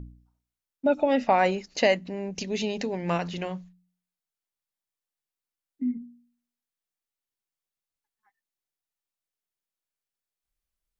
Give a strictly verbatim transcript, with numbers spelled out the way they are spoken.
Ma come fai? Cioè, mm, ti cucini tu, immagino. Mm.